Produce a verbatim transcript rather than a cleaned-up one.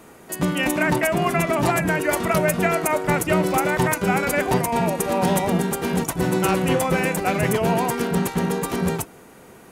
Mientras que uno los baila, yo aproveché la ocasión para cantarle joropo, nativo de esta región.